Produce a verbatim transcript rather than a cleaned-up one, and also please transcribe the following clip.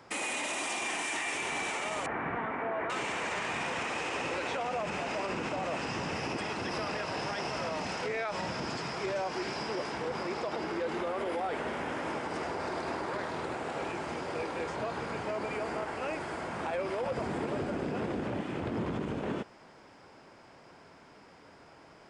Shot up, I wanted to shot up. We used to come here from Frankfurt or? Yeah, yeah, we used to. We used to hunt years ago, I don't know why. They, they stopped because nobody on that plane? I don't know what I'm doing.